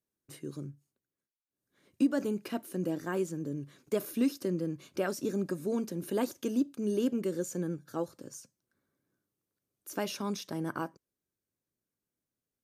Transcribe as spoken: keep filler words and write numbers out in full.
Türen. Über den Köpfen der Reisenden, der Flüchtenden, der aus ihren gewohnten, vielleicht geliebten Leben gerissenen, raucht es. Zwei Schornsteine atmen.